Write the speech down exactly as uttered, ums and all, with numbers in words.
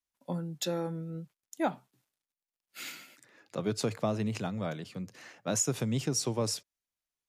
Und ähm, ja. Da wird es euch quasi nicht langweilig. Und weißt du, für mich ist sowas